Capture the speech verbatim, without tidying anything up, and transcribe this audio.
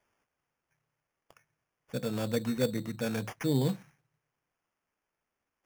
Get another gigabit Ethernet too.